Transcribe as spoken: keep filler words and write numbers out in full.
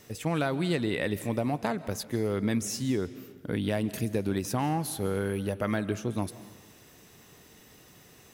Là, oui, elle est, elle est fondamentale parce que même si euh, il y a une crise d'adolescence, euh, il y a pas mal de choses dans ce